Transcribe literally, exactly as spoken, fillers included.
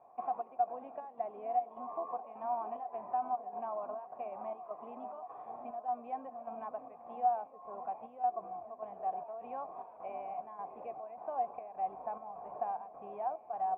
Esta política pública la lidera el INFU porque no, no la pensamos desde un abordaje médico-clínico, sino también desde una perspectiva socioeducativa, como un poco en el territorio. Eh, nada, así que por eso es que realizamos esta actividad para